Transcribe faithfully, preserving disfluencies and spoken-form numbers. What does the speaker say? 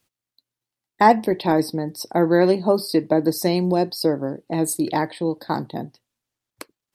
Advertisements are rarely hosted by the same web server as the actual content.